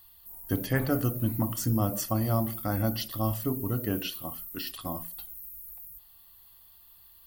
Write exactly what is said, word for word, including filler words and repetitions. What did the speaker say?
Der Täter wird mit maximal zwei Jahren Freiheitsstrafe oder Geldstrafe bestraft.